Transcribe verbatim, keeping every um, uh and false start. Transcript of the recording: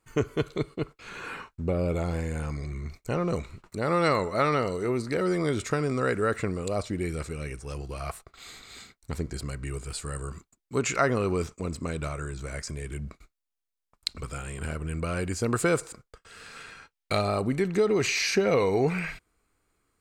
But I um I don't know. I don't know. I don't know. It was everything was trending in the right direction, but the last few days I feel like it's leveled off. I think this might be with us forever, which I can live with once my daughter is vaccinated. But that ain't happening by December fifth. Uh, we did go to a show.